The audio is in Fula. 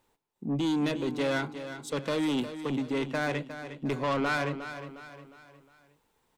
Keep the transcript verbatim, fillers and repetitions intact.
ndi neɗɗo jeeya so tawi fodi jeytare ndi hoolare